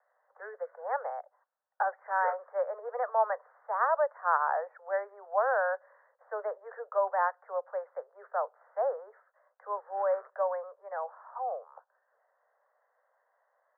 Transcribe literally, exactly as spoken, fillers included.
through the gamut of trying yeah. to, and even at moments, sabotage where you were so that you could go back to a place that you felt safe to avoid going, you know, home.